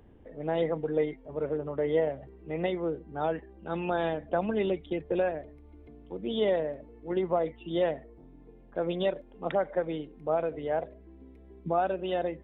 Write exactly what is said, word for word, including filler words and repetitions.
விநாயகம் பிள்ளை அவர்களுடைய நினைவு நாள். நம்ம தமிழ் இலக்கியத்துல புதிய ஒளிபாய்ச்சிய கவிஞர் மகாகவி பாரதியார். பாரதியாரை